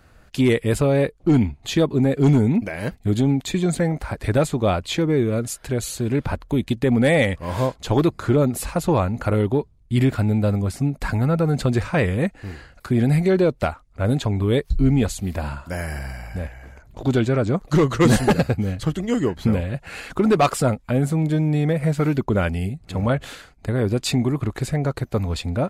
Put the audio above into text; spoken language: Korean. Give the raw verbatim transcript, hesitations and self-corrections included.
기에서의 은, 취업 은의 은은 네. 요즘 취준생 다, 대다수가 취업에 의한 스트레스를 받고 있기 때문에 어허. 적어도 그런 사소한 가로 열고 일을 갖는다는 것은 당연하다는 전제 하에 음. 그 일은 해결되었다라는 정도의 의미였습니다. 네. 네. 구구절절하죠? 그러, 그렇습니다. 네. 설득력이 없어요. 네. 그런데 막상 안승준님의 해설을 듣고 나니 정말 음. 내가 여자친구를 그렇게 생각했던 것인가?